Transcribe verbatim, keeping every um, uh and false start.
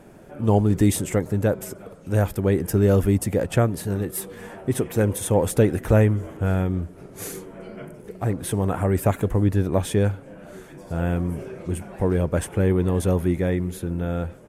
normally decent strength in depth, they have to wait until the L V to get a chance, and it's it's up to them to sort of stake the claim. Um, I think someone like Harry Thacker probably did it last year. Um, was probably our best player in those L V games, and uh,